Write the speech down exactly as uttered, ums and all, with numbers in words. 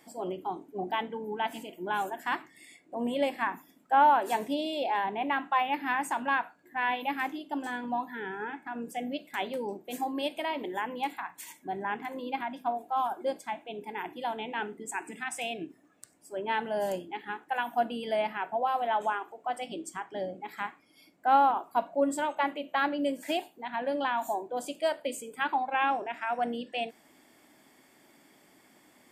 ส่วนในของของการดูราศีเมษของเรานะคะตรงนี้เลยค่ะก็อย่างที่แนะนำไปนะคะสำหรับใครนะคะที่กำลังมองหาทำแซนด์วิชขายอยู่เป็นโฮมเมดก็ได้เหมือนร้านนี้ค่ะเหมือนร้านท่านนี้นะคะที่เขาก็เลือกใช้เป็นขนาดที่เราแนะนำคือ สามจุดห้า เซนสวยงามเลยนะคะกำลังพอดีเลยค่ะเพราะว่าเวลาวางปุ๊บก็จะเห็นชัดเลยนะคะก็ขอบคุณสำหรับการติดตามอีกหนึ่งคลิปนะคะเรื่องราวของตัวสติกเกอร์ติดสินค้าของเรานะคะวันนี้เป็น